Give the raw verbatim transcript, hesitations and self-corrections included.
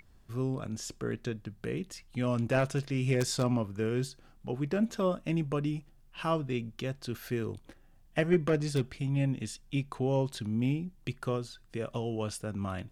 and spirited debate. You'll undoubtedly hear some of those, but we don't tell anybody how they get to feel. Everybody's opinion is equal to me because they're all worse than mine.